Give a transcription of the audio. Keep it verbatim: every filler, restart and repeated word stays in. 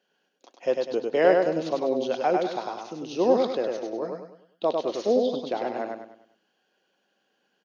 Het beperken van onze uitgaven zorgt ervoor dat we volgend jaar naar